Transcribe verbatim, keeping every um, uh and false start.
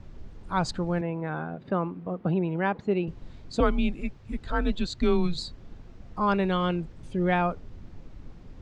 Oscar-winning uh, film Bohemian Rhapsody. So I mean, it, it kind of just goes on and on throughout